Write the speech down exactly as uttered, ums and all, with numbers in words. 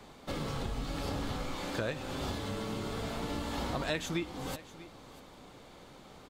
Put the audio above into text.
Okay. I'm actually...